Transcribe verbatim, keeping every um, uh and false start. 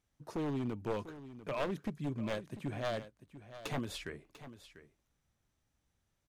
clearly in the book, all these people you met that you had chemistry. chemistry.